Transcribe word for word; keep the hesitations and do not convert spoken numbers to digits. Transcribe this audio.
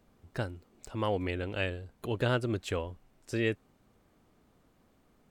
干他妈我没人爱了，我跟他这么久，这些